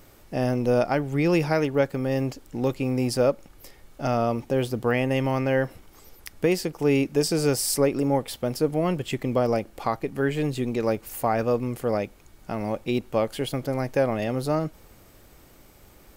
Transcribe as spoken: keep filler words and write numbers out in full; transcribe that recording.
and uh, I really highly recommend looking these up. Um, there's the brand name on there. Basically, this is a slightly more expensive one, but you can buy like pocket versions. You can get like five of them for like, I don't know, eight bucks or something like that on Amazon.